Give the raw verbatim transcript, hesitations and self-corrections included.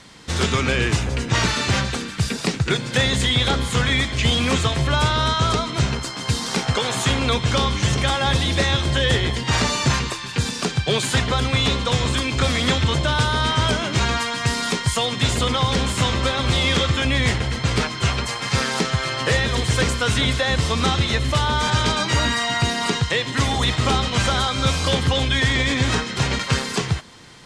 Te donner le désir absolu qui nous enflamme, consigne nos corps jusqu'à la liberté. On s'épanouit dans une communion totale, sans dissonance, sans peur ni retenue. Et l'on s'extasie d'être mari et femme, éblouis par nos âmes confondues.